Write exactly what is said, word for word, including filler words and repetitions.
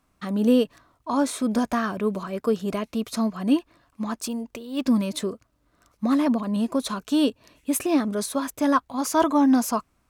हामीले अशुद्धताहरू भएको हिरा टिप्छौँ भने म चिन्तित हुनेछु। मलाई भनिएको छ कि यसले हाम्रो स्वास्थ्यलाई असर गर्न सक्छ।